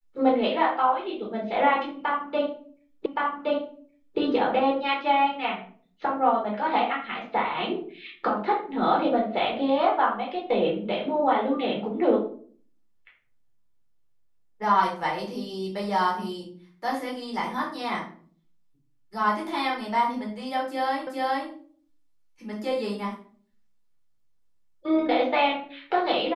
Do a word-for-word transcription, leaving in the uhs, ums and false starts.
Mình nghĩ là tối thì tụi mình sẽ ra trung tâm đi, tâm đi, đi chợ đêm Nha Trang nè, xong rồi mình có thể ăn hải sản, còn thích nữa thì mình sẽ ghé vào mấy cái tiệm để mua quà lưu niệm cũng được. Rồi, vậy thì bây giờ thì tớ sẽ ghi lại hết nha. Rồi tiếp theo ngày ba thì mình đi đâu chơi? Chơi thì mình chơi gì nè? Ừ, để xem, tớ nghĩ